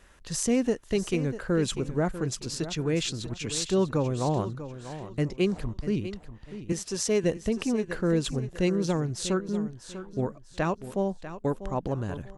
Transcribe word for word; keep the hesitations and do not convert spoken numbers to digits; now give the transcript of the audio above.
To say that thinking occurs with reference to situations which are still going on and incomplete is to say that thinking occurs when things are uncertain or doubtful or problematic.